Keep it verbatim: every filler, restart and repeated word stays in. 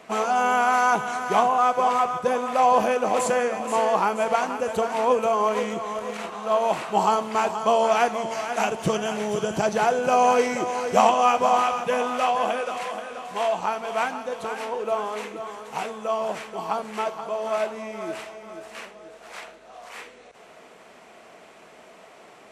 یا ابا عبدالله الحسین ما همه بند تو مولایی الله محمد با علی در تو نموده تجلایی یا ابا عبدالله ما همه بند تو مولایی الله محمد با علی